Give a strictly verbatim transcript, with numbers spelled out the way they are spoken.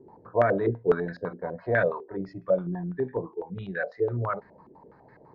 Los vales pueden ser canjeados principalmente por comidas y almuerzos